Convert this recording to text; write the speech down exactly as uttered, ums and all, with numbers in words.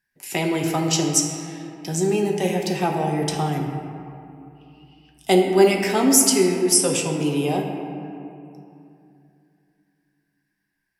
family functions doesn't mean that they have to have all your time. And when it comes to social media,